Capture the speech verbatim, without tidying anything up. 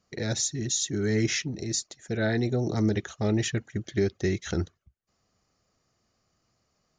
Association ist die Vereinigung amerikanischer Bibliotheken.